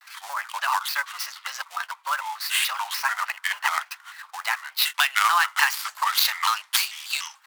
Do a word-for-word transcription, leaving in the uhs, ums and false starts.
Floor or dark surface is visible and the bottoms show no sign of any impact or damage. But now I pass the question on to you.